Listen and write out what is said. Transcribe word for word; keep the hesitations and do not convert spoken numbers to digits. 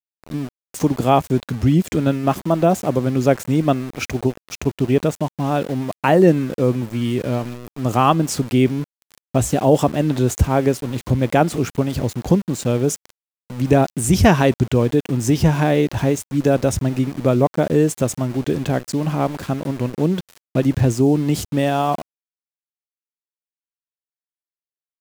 ein Fotograf wird gebrieft und dann macht man das, aber wenn du sagst, nee, man strukturiert das nochmal, um allen irgendwie ähm, einen Rahmen zu geben, was ja auch am Ende des Tages, und ich komme ja ganz ursprünglich aus dem Kundenservice, wieder Sicherheit bedeutet, und Sicherheit heißt wieder, dass man gegenüber locker ist, dass man gute Interaktion haben kann und und und, weil die Person nicht mehr